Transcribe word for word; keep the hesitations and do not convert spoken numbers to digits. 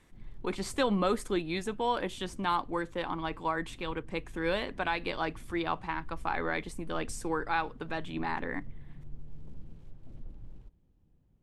which is still mostly usable. It's just not worth it on like large scale to pick through it, but I get like free alpaca fiber. I just need to like sort out the veggie matter.